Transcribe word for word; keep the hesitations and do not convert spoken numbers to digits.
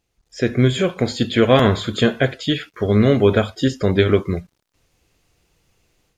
Cette mesure constituera un soutien actif pour nombre d'artistes en développement.